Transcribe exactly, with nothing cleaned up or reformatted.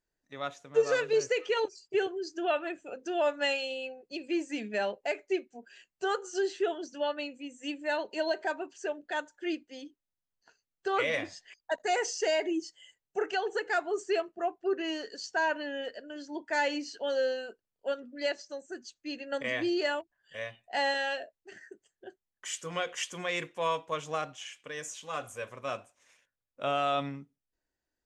Eu acho que também. Tu já viste aqueles filmes do Homem, do Homem Invisível? É que tipo, todos os filmes do Homem Invisível, ele acaba por ser um bocado creepy. Todos, é. Até as séries, porque eles acabam sempre ou por uh, estar uh, nos locais uh, onde mulheres estão-se a despir e não é. deviam. É. Uh... Costuma, costuma ir para, para os lados, para esses lados, é verdade. Um...